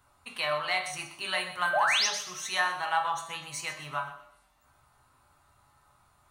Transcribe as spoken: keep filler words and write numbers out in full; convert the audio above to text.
Expliqueu l'èxit i la implantació social de la vostra iniciativa.